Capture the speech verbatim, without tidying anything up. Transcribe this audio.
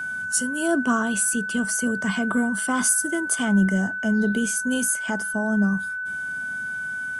The nearby city of Ceuta had grown faster than Taniga, and the business had fallen off.